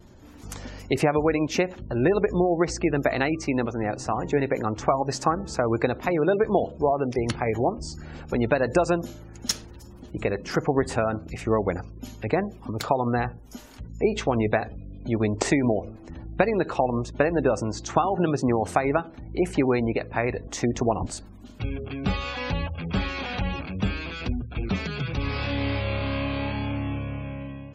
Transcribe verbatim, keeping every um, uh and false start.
If you have a winning chip, a little bit more risky than betting eighteen numbers on the outside. You're only betting on twelve this time, so we're going to pay you a little bit more rather than being paid once. When you bet a dozen, you get a triple return if you're a winner. Again, on the column there, each one you bet, you win two more. Betting the columns, betting the dozens, twelve numbers in your favour. If you win, you get paid at two to one odds.